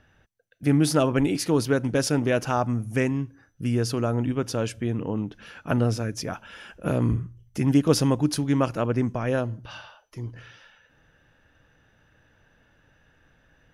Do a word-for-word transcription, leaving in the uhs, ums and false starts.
Wir müssen aber bei den X-Goals-Werten einen besseren Wert haben, wenn wir so lange in Überzahl spielen. Und andererseits, ja, ähm, den Weghorst haben wir gut zugemacht, aber den Bayer, den